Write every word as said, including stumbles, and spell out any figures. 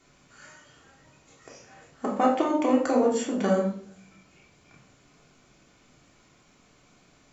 а потом только вот сюда